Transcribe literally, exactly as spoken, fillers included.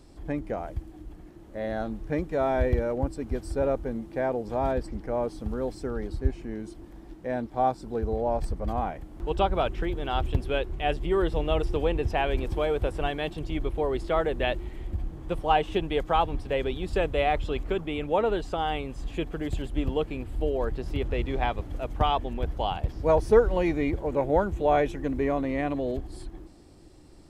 pink eye. And pink eye, uh, once it gets set up in cattle's eyes, can cause some real serious issues and possibly the loss of an eye. We'll talk about treatment options, but as viewers will notice, the wind is having its way with us. And I mentioned to you before we started that the flies shouldn't be a problem today, but you said they actually could be. And what other signs should producers be looking for to see if they do have a, a problem with flies? Well, certainly the, the horn flies are going to be on the animals